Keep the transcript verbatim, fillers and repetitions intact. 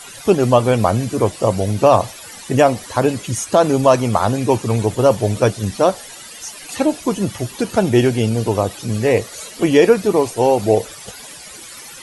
싶은 음악을 만들었다. 뭔가 그냥 다른 비슷한 음악이 많은 거 그런 것보다 뭔가 진짜 새롭고 좀 독특한 매력이 있는 것 같은데, 뭐 예를 들어서 뭐